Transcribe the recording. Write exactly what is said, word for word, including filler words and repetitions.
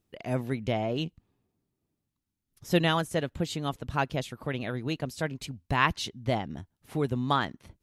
every day. So now instead of pushing off the podcast recording every week, I'm starting to batch them for the month.